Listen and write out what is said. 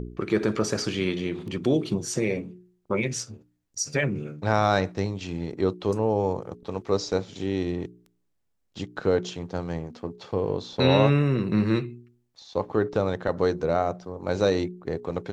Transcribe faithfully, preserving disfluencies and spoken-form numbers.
Porque eu tenho processo de, de, de booking, você conhece esse termo? Ah, entendi. Eu tô no, eu tô no processo de, de cutting também. Tô, tô só, Hum, uhum. só cortando ali carboidrato. Mas aí, é, quando a